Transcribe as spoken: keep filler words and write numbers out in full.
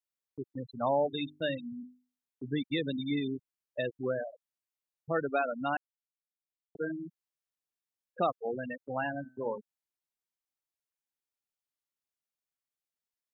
and all these things will be given to you as well. Heard about a nice couple in Atlanta, Georgia.